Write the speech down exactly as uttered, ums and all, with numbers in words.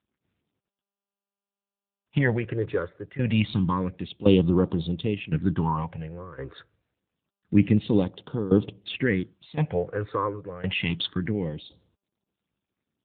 Here we can adjust the two D symbolic display of the representation of the door opening lines. We can select curved, straight, simple, and solid line shapes for doors.